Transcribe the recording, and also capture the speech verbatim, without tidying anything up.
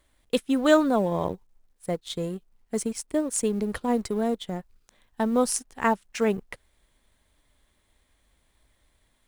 "If you will know all," said she, as he still seemed inclined to urge her, "I must have drink."